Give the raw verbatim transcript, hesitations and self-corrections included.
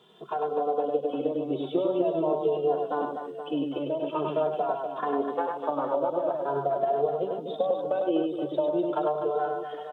قلمدان بلدیدن بسیاری از مواجهی هستند که تعدادشان شاید در پنجصد تا مقاله برسند و در واحد حساب بعد اقتصادی قرار دارند